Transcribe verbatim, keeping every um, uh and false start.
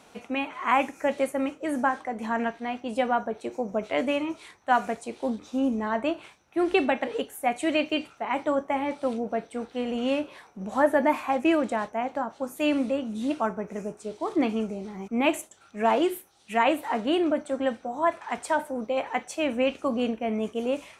इसमें ऐड करते समय इस बात का ध्यान रखना है कि जब आप बच्चे को बटर दे रहे हैं तो आप बच्चे को घी ना दें, क्योंकि बटर एक सैचुरेटेड फैट होता है तो वो बच्चों के लिए बहुत ज़्यादा हैवी हो जाता है। तो आपको सेम डे घी और बटर बच्चे को नहीं देना है। Next, rice. राइस अगेन बच्चों के लिए बहुत अच्छा फूड है, अच्छे वेट को गेन करने के लिए,